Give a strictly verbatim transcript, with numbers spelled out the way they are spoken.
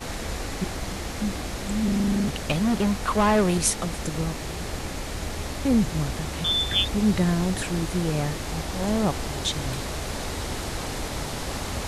Any inquiries of the road? Fitzmother kept dropping down through the air in her rocking chair.